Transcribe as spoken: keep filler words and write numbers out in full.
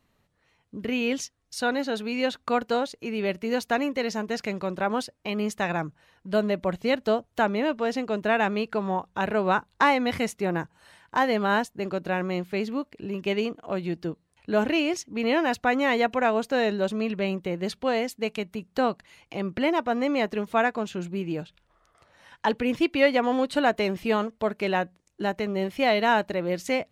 Reels son esos vídeos cortos y divertidos tan interesantes que encontramos en Instagram, donde, por cierto, también me puedes encontrar a mí como arroba amgestiona, además de encontrarme en Facebook, LinkedIn o YouTube. Los Reels vinieron a España allá por agosto del dos mil veinte, después de que TikTok en plena pandemia triunfara con sus vídeos. Al principio llamó mucho la atención porque la, la tendencia era atreverse